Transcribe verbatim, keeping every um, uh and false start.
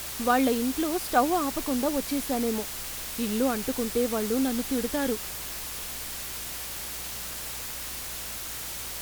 వాళ్ళ ఇంట్లో స్టవ్ ఆపకుండా వచ్చేసానేమో. ఇల్లు అంటుకుంటే వాళ్ళు నన్ను తిడతారు.